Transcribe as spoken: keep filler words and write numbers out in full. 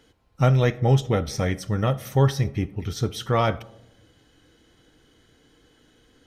Unlike most websites, we're not forcing people to subscribe.